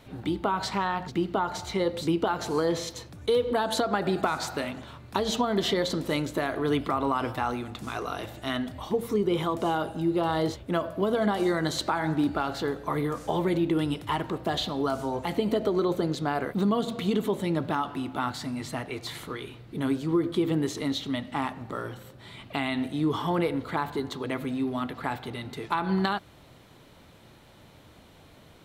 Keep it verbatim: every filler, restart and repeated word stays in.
Beatbox hacks, beatbox tips, beatbox list. It wraps up my beatbox thing. I just wanted to share some things that really brought a lot of value into my life, and hopefully they help out you guys. You know, whether or not you're an aspiring beatboxer or you're already doing it at a professional level, I think that the little things matter. The most beautiful thing about beatboxing is that it's free. You know, you were given this instrument at birth, and you hone it and craft it into whatever you want to craft it into. I'm not